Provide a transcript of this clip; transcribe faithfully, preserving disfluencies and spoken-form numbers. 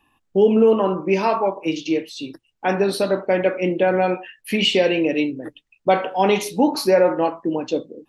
home loan on behalf of H D F C, and there's sort of kind of internal fee sharing arrangement. But on its books, there are not too much of